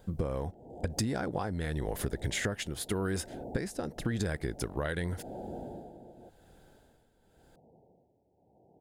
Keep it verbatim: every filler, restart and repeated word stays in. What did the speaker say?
Bo, a D I Y manual for the construction of stories based on three decades of writing,